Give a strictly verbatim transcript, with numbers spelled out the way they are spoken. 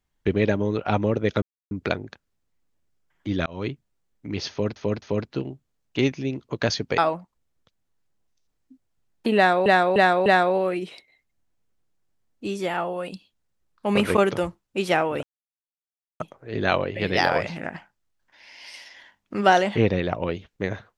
Primer amor, amor de Gangplank. Y la hoy, Miss Ford, Ford, Fortune, Caitlyn o Cassiopeia. Au. Y la, la, la, la hoy. Y ya hoy. O mi Correcto. Fortune. Y ya hoy. Y la hoy, Y era y la ya hoy. hoy. Era. Vale. Era y la hoy. Venga.